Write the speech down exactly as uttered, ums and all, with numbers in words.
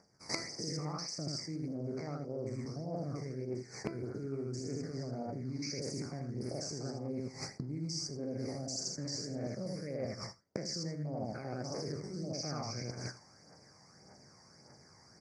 Irak s'inscrit dans le cadre du grand intérêt que le président de la République suprême des Forces armées, ministre de la Défense nationale, confère personnellement à la prise en charge